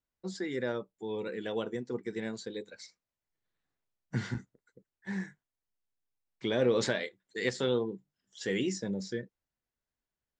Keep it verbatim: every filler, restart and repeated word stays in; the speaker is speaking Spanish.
once y era por el aguardiente porque tiene once letras. Claro, o sea, eso se dice, no sé.